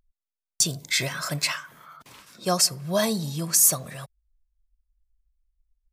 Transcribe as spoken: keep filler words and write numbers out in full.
竟治安很差，要是万一有僧人，